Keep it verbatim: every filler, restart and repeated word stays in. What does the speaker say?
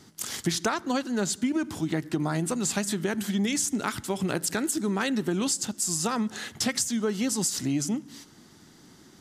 Wir starten heute in das Bibelprojekt gemeinsam. Das heißt, wir werden für die nächsten acht Wochen als ganze Gemeinde, wer Lust hat, zusammen Texte über Jesus lesen.